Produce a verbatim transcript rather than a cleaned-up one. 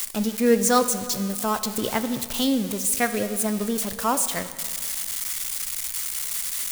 and he grew exultant in the thought of the evident pain the discovery of his own belief had caused her.